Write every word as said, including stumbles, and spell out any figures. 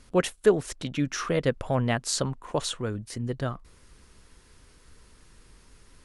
What filth did you tread upon at some crossroads in the dark?